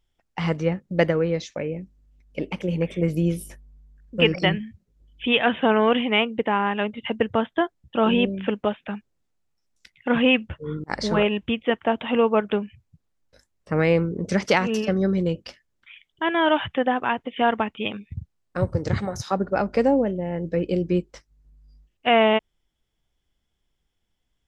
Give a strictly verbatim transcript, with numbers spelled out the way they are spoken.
هادية بدوية شوية. الأكل هناك لذيذ ولا؟ جدا. في اسانور هناك بتاع، لو انت بتحب الباستا، رهيب مم. في الباستا، رهيب. لا شوق. والبيتزا بتاعته حلوة برضو. تمام، انت رحتي قعدتي ال- كام يوم هناك؟ انا رحت دهب، قعدت فيها اربع ايام. او كنت رايحة مع اصحابك بقى وكده ولا البي... البيت؟ آه